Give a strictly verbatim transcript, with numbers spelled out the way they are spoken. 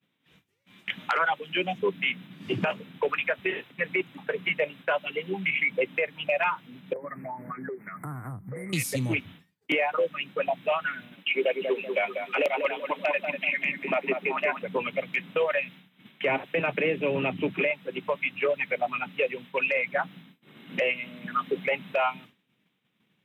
Allora, buongiorno a tutti. L'Istituto Comunicazione e Servizi preside iniziato alle undici e terminerà intorno all'una. Ah, ah, benissimo. Chi è a Roma in quella zona ci raggiunga. Allora, volevo portare semplicemente una testimonianza come professore che ha appena preso una supplenza di pochi giorni per la malattia di un collega, è una supplenza